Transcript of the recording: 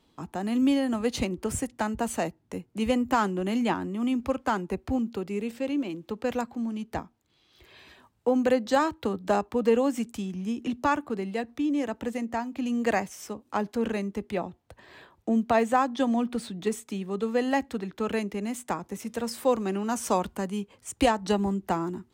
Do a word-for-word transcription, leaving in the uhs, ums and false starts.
nel millenovecentosettantasette, diventando negli anni un importante punto di riferimento per la comunità. Ombreggiato da poderosi tigli, il Parco degli Alpini rappresenta anche l'ingresso al torrente Piot, un paesaggio molto suggestivo dove il letto del torrente in estate si trasforma in una sorta di spiaggia montana.